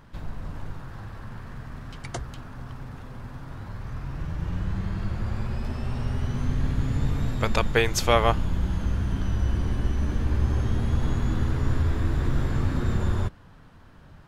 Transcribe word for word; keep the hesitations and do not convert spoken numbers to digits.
Better Pains-Fahrer.